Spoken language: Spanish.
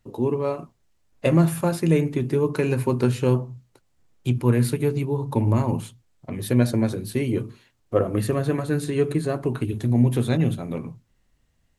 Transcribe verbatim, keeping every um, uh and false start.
curva es más fácil e intuitivo que el de Photoshop y por eso yo dibujo con mouse. A mí se me hace más sencillo, pero a mí se me hace más sencillo quizá porque yo tengo muchos años usándolo.